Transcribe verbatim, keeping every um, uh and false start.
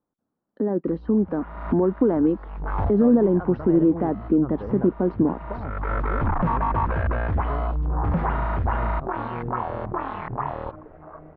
L'altre assumpte, molt polèmic, és el de la impossibilitat d'intercedir pels morts.